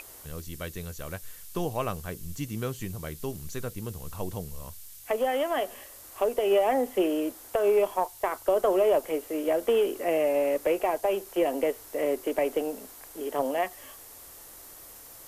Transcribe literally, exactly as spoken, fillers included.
有自閉症嘅時候咧，都可能係唔知點樣算，同埋都唔識得點樣同佢溝通嘅。係啊，因為佢哋有陣時對學習嗰度咧，尤其是有啲誒、呃、比較低智能嘅誒、呃、自閉症兒童咧。